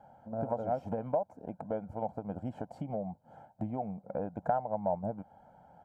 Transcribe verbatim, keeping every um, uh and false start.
Er was een zwembad. Ik ben vanochtend met Richard Simon de Jong, de cameraman, hebben